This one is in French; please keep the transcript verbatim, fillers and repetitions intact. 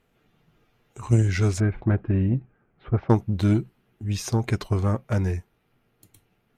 Rue Joseph Mattei, soixante-deux, huit cent quatre-vingts Annay